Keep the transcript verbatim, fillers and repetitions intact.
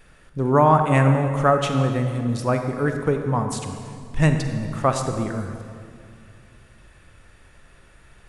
The raw animal crouching within him is like the earthquake monster, pent in the crust of the earth.